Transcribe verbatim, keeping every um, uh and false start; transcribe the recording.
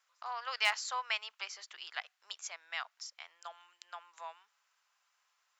Oh look, there are so many places to eat like mix and melts and nom nom vom.